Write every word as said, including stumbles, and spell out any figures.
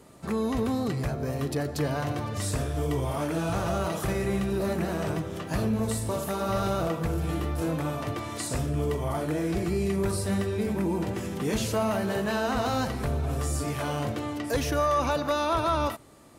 يا بجاجة صلوا على خير الأنام المصطفى بالتمام صلوا عليه وسلموا يشفع لنا يوم الزحام اشوها الباب